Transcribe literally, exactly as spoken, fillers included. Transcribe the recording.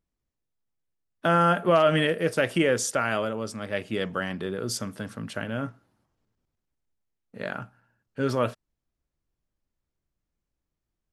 Uh, well, I mean, it, it's IKEA style, and it wasn't like IKEA branded. It was something from China. Yeah, it was a lot of